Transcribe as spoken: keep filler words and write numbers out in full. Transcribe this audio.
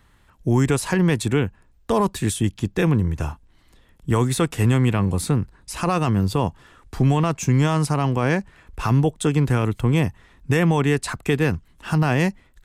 오히려 삶의 질을 떨어뜨릴 수 있기 때문입니다. 여기서 개념이란 것은 살아가면서 부모나 중요한 사람과의 반복적인 대화를 통해 내 머리에 잡게 된 하나의